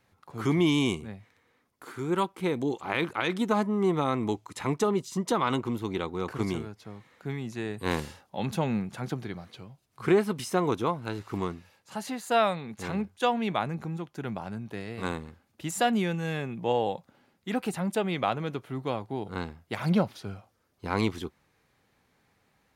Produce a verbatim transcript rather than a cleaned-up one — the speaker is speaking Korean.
금이 네. 그렇게 뭐 알, 알기도 하지만 뭐 장점이 진짜 많은 금속이라고요. 그렇죠, 금이. 그렇죠. 금이 이제 네. 엄청 장점들이 많죠. 그래서 비싼 거죠. 사실 금은. 사실상 장점이 네. 많은 금속들은 많은데 네. 비싼 이유는 뭐 이렇게 장점이 많음에도 불구하고 네. 양이 없어요. 양이 부족.